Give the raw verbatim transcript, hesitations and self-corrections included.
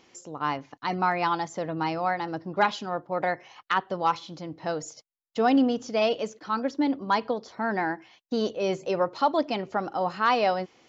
Live. I'm Mariana Sotomayor, and I'm a congressional reporter at The Washington Post. Joining me today is Congressman Michael Turner. He is a Republican from Ohio, and